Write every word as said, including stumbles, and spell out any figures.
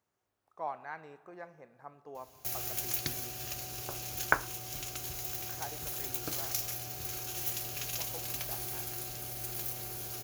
ก่อนหน้านี้ก็ยังเห็นทำตัวปกติค่าที่จะไปรู้ว่าว่าเขาคิดแบบนั้น